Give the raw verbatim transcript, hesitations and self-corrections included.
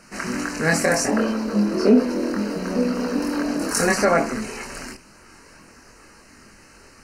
Nuestra sala. ¿Sí? Nuestra balcón.